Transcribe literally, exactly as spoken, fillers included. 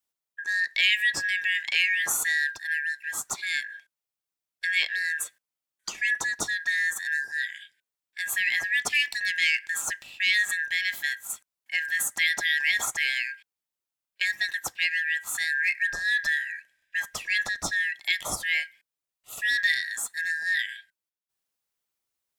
My average number of arrows served in a run was ten, and that means twenty-two days in a year. And so as we're talking about the surprising benefits of this daytime lifestyle, I think it's probably worth saying what would you do with twenty-two extra free days in a year?